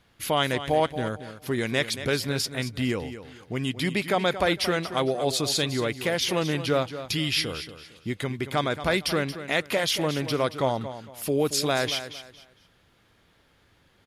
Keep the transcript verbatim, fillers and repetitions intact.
Find a partner for your next business and deal. When you do become a patron, I will also send you a Cashflow Ninja t-shirt. You can become a patron at cashflowninja dot com forward slash